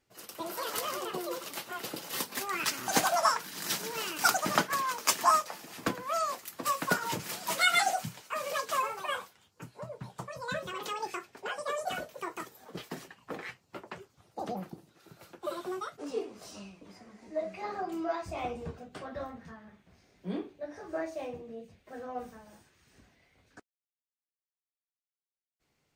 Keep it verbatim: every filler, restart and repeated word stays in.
Look how much I need to put on her. Hmm? Look how much I need to put on her.